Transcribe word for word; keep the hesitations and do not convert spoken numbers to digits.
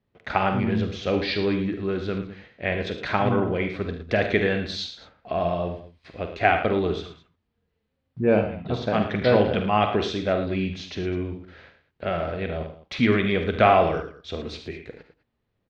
communism, mm-hmm. socialism, and it's a counterweight for the decadence of uh, capitalism. Yeah, this okay. uncontrolled okay. democracy that leads to, uh, you know, tyranny of the dollar, so to speak.